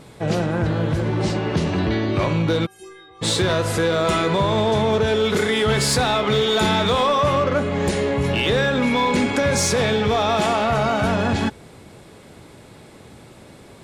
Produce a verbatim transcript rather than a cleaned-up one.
Donde el fuego se hace amor, el río es hablador y el monte selva.